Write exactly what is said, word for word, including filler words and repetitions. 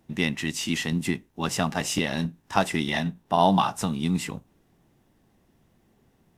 便知其神俊。我向他谢恩，他却言宝马赠英雄。